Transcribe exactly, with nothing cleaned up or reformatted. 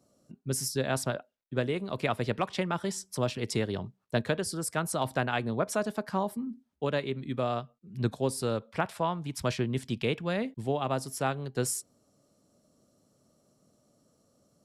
müsstest du erstmal überlegen, okay, auf welcher Blockchain mache ich es? Zum Beispiel Ethereum. Dann könntest du das Ganze auf deiner eigenen Webseite verkaufen oder eben über eine große Plattform, wie zum Beispiel Nifty Gateway, wo aber sozusagen das